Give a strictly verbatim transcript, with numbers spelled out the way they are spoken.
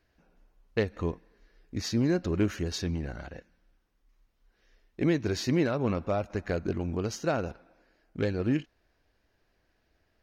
Ecco, il seminatore uscì a seminare. E mentre seminava una parte cadde lungo la strada. Vennero